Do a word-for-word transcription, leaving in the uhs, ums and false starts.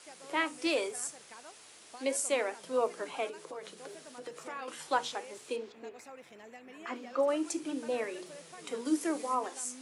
Fact is, Miss Sarah threw up her head importantly, with a proud flush on her thin cheek. I'm going to be married to Luther Wallace.